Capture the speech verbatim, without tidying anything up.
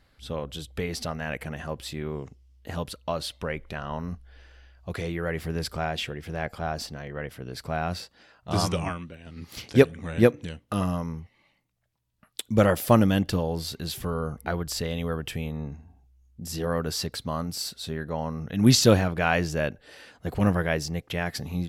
So just based on that, it kind of helps you, it helps us break down, okay, you're ready for this class, you're ready for that class, and now you're ready for this class. This um, is the armband thing, yep, right? Yep. Yeah. Um, but our fundamentals is for, I would say, anywhere between zero to six months. So you're going, and we still have guys that, like one of our guys, Nick Jackson, he